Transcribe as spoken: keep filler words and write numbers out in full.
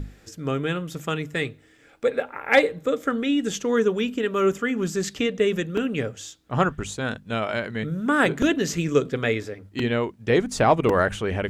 Momentum's a funny thing. But I, but for me, the story of the weekend in Moto three was this kid, David Munoz. one hundred percent. No, I mean... My goodness, he looked amazing. You know, David Salvador actually had a